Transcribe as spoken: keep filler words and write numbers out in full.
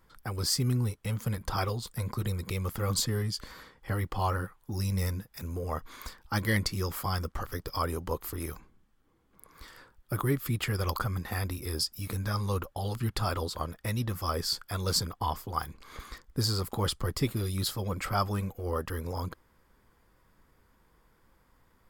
And with seemingly infinite titles, including the Game of Thrones series, Harry Potter, Lean In, and more, I guarantee you'll find the perfect audiobook for you. A great feature that'll come in handy is you can download all of your titles on any device and listen offline. This is of course particularly useful when traveling or during long